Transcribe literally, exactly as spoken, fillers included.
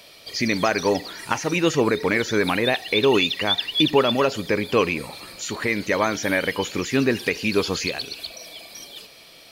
Sin embargo, ha sabido sobreponerse de manera heroica y por amor a su territorio. Su gente avanza en la reconstrucción del tejido social.